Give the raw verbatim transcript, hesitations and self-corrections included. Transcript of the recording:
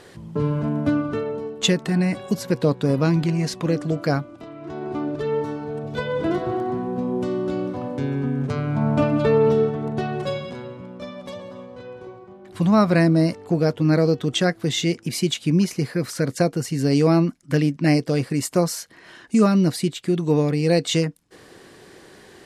Четене от Светото Евангелие според Лука. В това време, когато народът очакваше и всички мислеха в сърцата си за Йоан, дали не е той Христос, Йоан на всички отговори и рече: